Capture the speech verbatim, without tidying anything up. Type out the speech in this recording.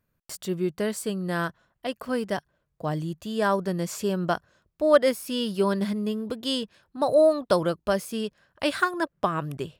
ꯗꯤꯁꯇ꯭ꯔꯤꯕ꯭ꯌꯨꯇꯔꯁꯤꯡꯅ ꯑꯩꯈꯣꯏꯗ ꯀ꯭ꯋꯥꯂꯤꯇꯤ ꯌꯥꯎꯗꯅ ꯁꯦꯝꯕ ꯄꯣꯠ ꯑꯁꯤ ꯌꯣꯟꯍꯟꯅꯤꯡꯕꯒꯤ ꯃꯑꯣꯡ ꯇꯧꯔꯛꯄ ꯑꯁꯤ ꯑꯩꯍꯥꯛꯅ ꯄꯥꯝꯗꯦ ꯫